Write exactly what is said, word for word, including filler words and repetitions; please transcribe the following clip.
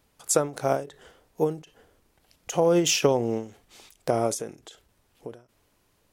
Achtsamkeit und Täuschung da sind. Oder